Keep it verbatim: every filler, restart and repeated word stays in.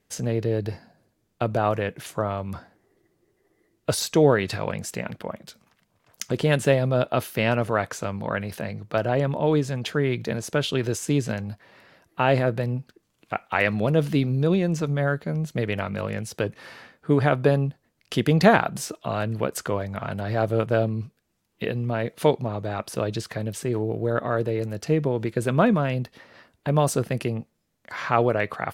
fascinated about it from a storytelling standpoint. I can't say I'm a, a fan of Wrexham or anything, but I am always intrigued, and especially this season, I have been, I am one of the millions of Americans, maybe not millions, but who have been keeping tabs on what's going on. I have them in my FootMob app, so I just kind of see, well, where are they in the table? Because in my mind, I'm also thinking, how would I craft